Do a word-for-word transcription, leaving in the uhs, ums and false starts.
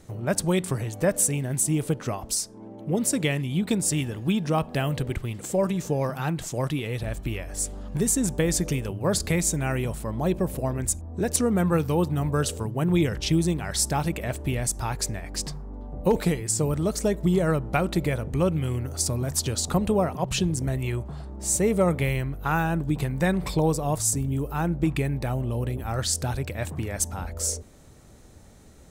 Let's wait for his death scene and see if it drops. Once again, you can see that we drop down to between forty-four and forty-eight F P S. This is basically the worst case scenario for my performance. Let's remember those numbers for when we are choosing our static F P S packs next. Okay, so it looks like we are about to get a blood moon, so let's just come to our options menu, save our game, and we can then close off C M U and begin downloading our static F P S packs.